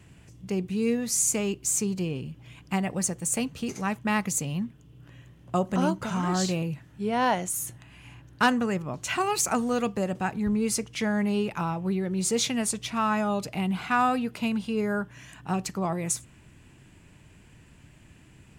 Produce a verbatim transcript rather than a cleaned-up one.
debut C D, and it was at the Saint Pete Life magazine opening oh, party. Yes. Unbelievable. Tell us a little bit about your music journey. Uh, were you a musician as a child, and how you came here uh, to Glorious?